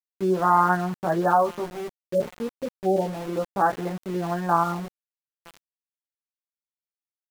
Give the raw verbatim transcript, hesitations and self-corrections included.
si va, non so, gli autobus, per tutto, oppure è meglio farle anche lì online?